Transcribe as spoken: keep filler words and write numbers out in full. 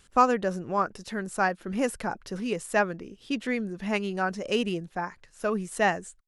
Father doesn't want to turn aside from his cup till he is seventy. He dreams of hanging on to eighty, in fact, so he says.